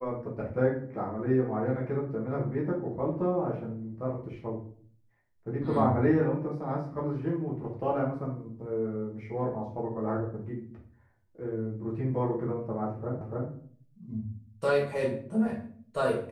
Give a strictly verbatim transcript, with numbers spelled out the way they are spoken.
انت بتحتاج عملية معينة كده بتعملها في بيتك وخلطة عشان تعرف تشربها. فدي بتبقى امم. عملية لو انت مثلا عايز تخلص جيم وتروح طالع مثلا آه، مشوار مع اصحابك ولا حاجة، فتجيب آه، بروتين بار وكده وانت معاك، فاهم فاهم. طيب حلو تمام. طيب